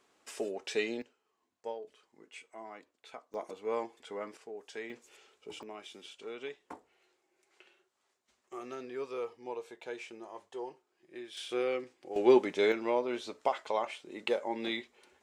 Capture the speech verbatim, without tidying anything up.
fourteen bolt, which I tap that as well to M fourteen, so it's nice and sturdy. And then the other modification that I've done is, um, or will be doing rather, is the backlash that you get on the